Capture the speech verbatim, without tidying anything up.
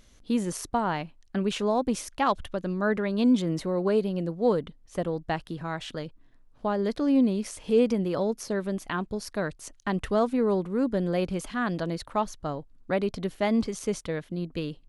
"He's a spy, and we shall all be scalped by the murdering Injuns who are waiting in the wood," said old Becky harshly, while little Eunice hid in the old servant's ample skirts, and twelve-year-old Reuben laid his hand on his crossbow, ready to defend his sister if need be.